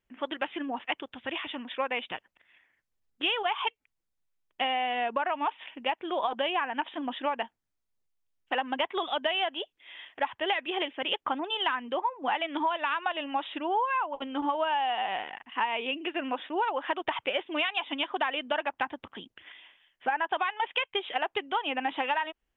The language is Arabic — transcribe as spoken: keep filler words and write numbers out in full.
فاضل بس الموافقات والتصاريح عشان المشروع ده يشتغل. جه واحد آه بره مصر جات له قضيه على نفس المشروع ده، فلما جات له القضيه دي راح طلع بيها للفريق القانوني اللي عندهم وقال ان هو اللي عمل المشروع وان هو هينجز المشروع وخده تحت اسمه يعني عشان ياخد عليه الدرجه بتاعه التقييم. فانا طبعا ما سكتش، قلبت الدنيا، ده انا شغال عليه